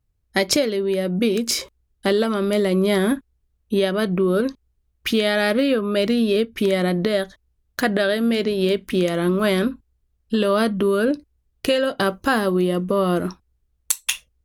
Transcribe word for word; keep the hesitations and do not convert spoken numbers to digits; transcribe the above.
acel i wi abic, alama me lanya, yaba dwol, pyeraryo med iye pyeradek ka dok imedo iye pyerangwen, lowa dwol kelo apar wi aboro.